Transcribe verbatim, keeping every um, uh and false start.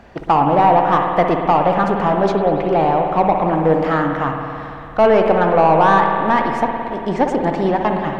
ติดต่อไม่ได้แล้วค่ะแต่ติดต่อได้ครั้งสุดท้ายเมื่อชั่วโมงที่แล้วเขาบอกกำลังเดินทางค่ะก็เลยกำลังรอว่าน่าอีกสักอีกสักสิบนาทีแล้วกันค่ะ